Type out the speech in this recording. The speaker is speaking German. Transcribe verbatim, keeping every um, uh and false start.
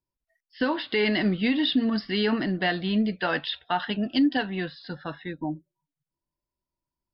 So stehen im Jüdischen Museum in Berlin die deutschsprachigen Interviews zur Verfügung.